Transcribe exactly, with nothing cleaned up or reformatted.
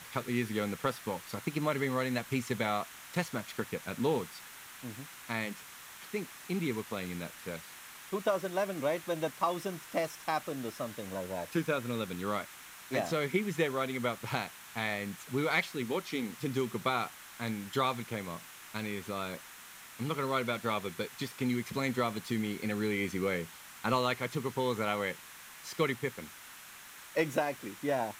a couple of years ago in the press box. I think he might have been writing that piece about Test match cricket at Lord's. Mm-hmm. And I think India were playing in that test. twenty eleven, right? When the thousandth test happened or something like that. twenty eleven, you're right. Yeah. And so he was there writing about that. And we were actually watching Tendulkar bat, and Dravid came up. And he was like, I'm not going to write about Dravid, but just can you explain Dravid to me in a really easy way? And I like, I took a pause and I went, Scottie Pippen. Exactly, yeah.